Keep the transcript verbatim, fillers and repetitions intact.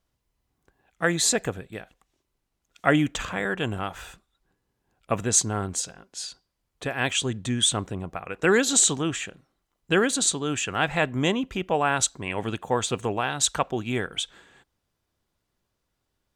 Are you sick of it yet? Are you tired enough of this nonsense to actually do something about it? There is a solution. There is a solution. I've had many people ask me over the course of the last couple years,